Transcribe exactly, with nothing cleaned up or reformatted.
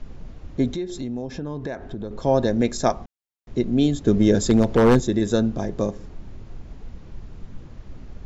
It gives emotional depth to the core that makes up it means to be a Singaporean citizen by birth.